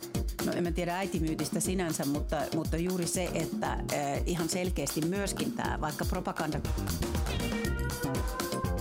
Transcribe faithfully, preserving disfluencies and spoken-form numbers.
No en mä tiedä äitimyytistä sinänsä, mutta, mutta juuri se, että eh, ihan selkeästi myöskin tämä vaikka propaganda